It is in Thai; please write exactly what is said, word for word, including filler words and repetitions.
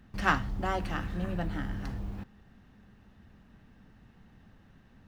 ค่ะได้ค่ะไม่มีปัญหาค่ะ